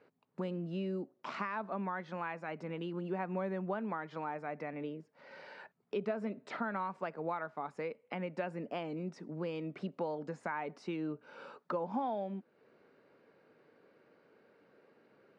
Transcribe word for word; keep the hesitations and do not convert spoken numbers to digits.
when you have a marginalized identity, when you have more than one marginalized identities, it doesn't turn off like a water faucet, and it doesn't end when people decide to go home.